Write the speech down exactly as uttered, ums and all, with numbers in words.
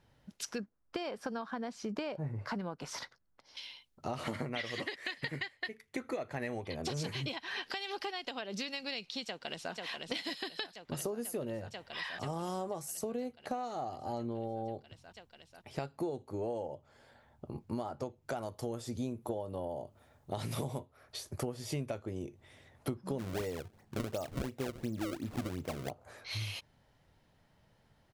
作って、その話で金儲けする。はい、ああ、なるほど。結局は金儲けなんですね。いや、金儲かないとほら、じゅうねんぐらい消えちゃうからさ。まあそうですよね。ああ、まあそれか、あの、ひゃくおくを、まあどっかの投資銀行の、あの、投資信託にぶっ込んで、なんか、内定金で生きるみたいな。